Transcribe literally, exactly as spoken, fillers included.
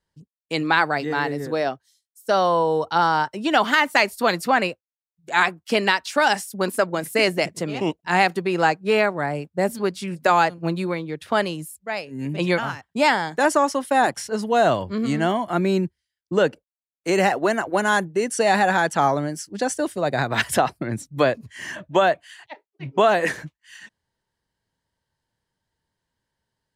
in my right yeah, mind yeah, as yeah. well. So, uh, you know, hindsight's twenty twenty. I cannot trust when someone says that to me. Yeah. I have to be like, yeah, right. That's what you thought when you were in your twenties. Right. Mm-hmm. And you're not. Yeah. That's also facts as well. Mm-hmm. You know, I mean, look, it had when when I did say I had a high tolerance, which I still feel like I have a high tolerance, but but but